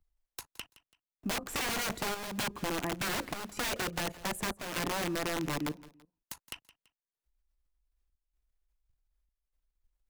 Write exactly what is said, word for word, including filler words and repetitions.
Boksi maratong mabukno adek nitie e bath pasako ariyo marambulu.